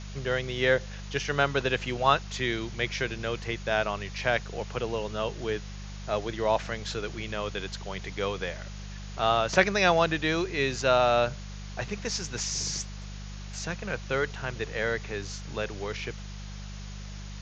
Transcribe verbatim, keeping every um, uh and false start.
during the year. Just remember that if you want to, make sure to notate that on your check or put a little note with uh, with your offering so that we know that it's going to go there. Uh, second thing I wanted to do is, uh, I think this is the s second or third time that Eric has led worship